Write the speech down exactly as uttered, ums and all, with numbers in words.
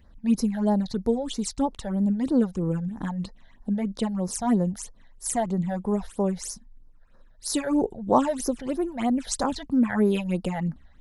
Meeting Helene at a ball, she stopped her in the middle of the room and, amid general silence, said in her gruff voice, "So wives of living men have started marrying again.